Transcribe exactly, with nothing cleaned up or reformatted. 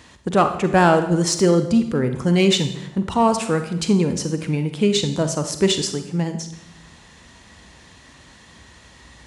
The doctor bowed with a still deeper inclination and paused for a continuance of the communication thus auspiciously commenced.